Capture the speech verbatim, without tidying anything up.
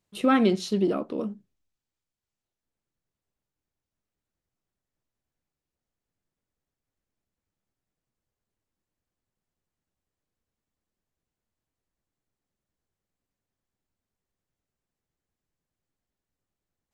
去外面吃比较多。